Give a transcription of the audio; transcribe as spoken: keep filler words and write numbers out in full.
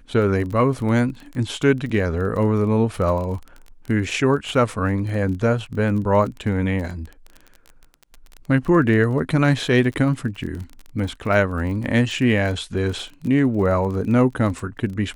So they both went and stood together over the little fellow whose short suffering had thus been brought to an end. "My poor dear, what can I say to comfort you?" Miss Clavering, as she asked this, knew well that no comfort could be